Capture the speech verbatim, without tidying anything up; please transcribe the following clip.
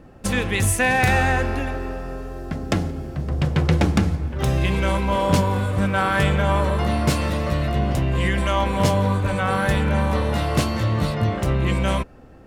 To be sad, you know more than I know, you know more than I know, you know